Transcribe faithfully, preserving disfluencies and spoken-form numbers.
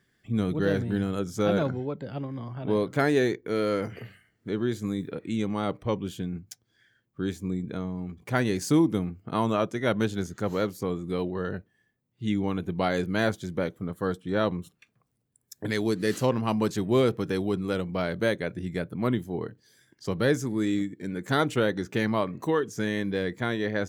You know, what grass green on the other side. I know, but what the, I don't know. How well, Kanye, uh, they recently, uh, E M I Publishing recently, um, Kanye sued them. I don't know. I think I mentioned this a couple episodes ago where he wanted to buy his masters back from the first three albums. And they would, they told him how much it was, but they wouldn't let him buy it back after he got the money for it. So basically, in the contract, it came out in court saying that Kanye has